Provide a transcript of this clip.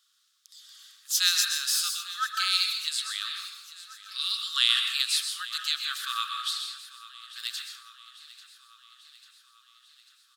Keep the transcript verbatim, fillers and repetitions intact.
It says, so the Lord gave Israel all the land he had sworn to give their fathers, and they took